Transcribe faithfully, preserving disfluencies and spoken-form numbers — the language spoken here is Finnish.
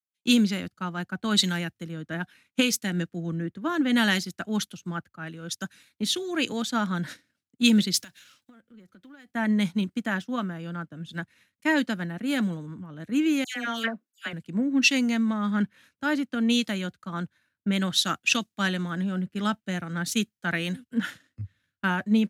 ihmisiä, jotka on vaikka toisin ajattelijoita, ja heistä emme puhu nyt, vaan venäläisistä ostosmatkailijoista, niin suuri osahan ihmisistä, jotka tulee tänne, niin pitää Suomea jonain tämmöisenä käytävänä riemumalle Rivieralle, ainakin muuhun Schengen-maahan, tai sitten on niitä, jotka on menossa shoppailemaan jonnekin Lappeenrannan Sittariin, ää, niin